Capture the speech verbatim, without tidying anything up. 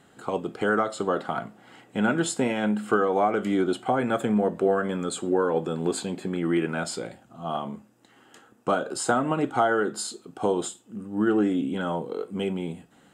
called The Paradox of Our Time. And understand, for a lot of you, there's probably nothing more boring in this world than listening to me read an essay. Um, but Sound Money Pirates post really, you know, made me